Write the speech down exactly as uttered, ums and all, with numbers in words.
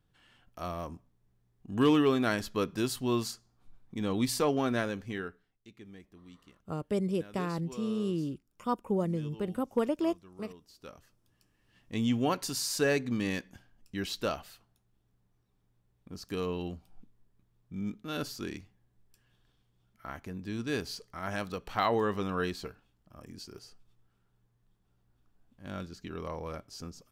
Um, really, really nice. But this was, you know, we sell one item here. It could make the weekend. เอ่อเป็นเหตุการณ์ที่ครอบครัวหนึ่งเป็นครอบครัวเล็กๆ And you want to segment your stuff. Let's go. Let's see. I can do this. I have the power of an eraser. I'll use this. And I'll just get rid of all of that since